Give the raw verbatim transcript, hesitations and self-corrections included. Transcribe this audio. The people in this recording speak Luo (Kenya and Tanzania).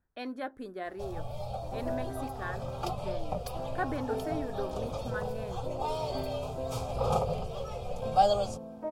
En japinje ariyo, en Mexican gi Kenya. Ka bende oseyudo mich mang'eny.